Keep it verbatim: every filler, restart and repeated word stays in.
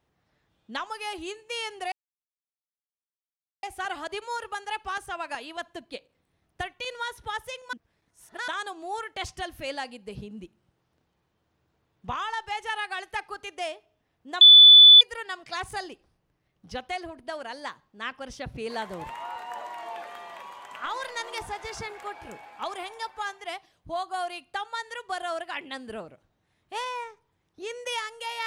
ನಮಗೆ ಹಿಂದಿ ಅಂದರೆ ಸರ್ ಹದಿಮೂರು ಬಂದರೆ ಪಾಸ್ ಅವಾಗ ಇವತ್ತಕ್ಕೆ ತರ್ಟೀನ್ ವಾಸ್ ಪಾಸಿಂಗ್. ನಾನು ಮೂರು ಟೆಸ್ಟಲ್ಲಿ ಫೇಲ್ ಆಗಿದ್ದೆ ಹಿಂದಿ. ಭಾಳ ಬೇಜಾರಾಗಿ ಅಳ್ತಾ ಕೂತಿದ್ದೆ. ನಮ್ಮ ಇದ್ರು ನಮ್ಮ ಕ್ಲಾಸಲ್ಲಿ ಜೊತೆಲಿ ಹುಟ್ಟಿದವ್ರಲ್ಲ, ನಾಲ್ಕು ವರ್ಷ ಫೇಲ್ ಆದವರು. ಅವ್ರು ನನಗೆ ಸಜೆಷನ್ ಕೊಟ್ಟರು. ಅವ್ರು ಹೆಂಗಪ್ಪ ಅಂದರೆ ಹೋಗೋರಿಗೆ ತಮ್ಮಂದ್ರು, ಬರೋವ್ರಿಗೆ ಅಣ್ಣಂದ್ರು. ಅವರು ಏ ಹಿಂದಿ ಹಂಗೆ